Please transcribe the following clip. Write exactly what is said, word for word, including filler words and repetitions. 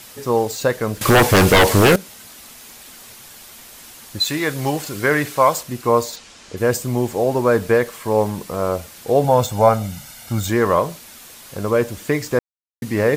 little second clock hand over here. You see it moved very fast because it has to move all the way back from uh, almost one to zero. And the way to fix that behavior